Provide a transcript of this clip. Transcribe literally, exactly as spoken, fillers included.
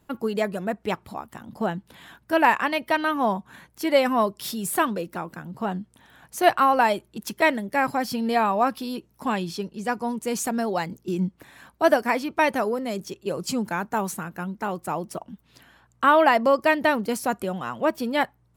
规粒用要逼破同款，过来安尼敢若吼，即个吼气送袂够同款，所以后来一届两届发生了，我去看医生，伊才讲这什么原因，我就开始拜托阮的药厂，甲我斗三工斗走总。后来无简单有这雪中红，我真正